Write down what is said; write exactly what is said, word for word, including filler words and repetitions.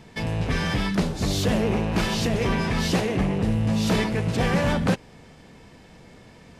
Shake, shake, shake, shake a jam.